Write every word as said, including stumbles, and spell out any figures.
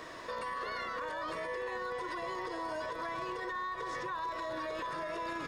I'm looking out the window at the rain and I'm just driving me crazy.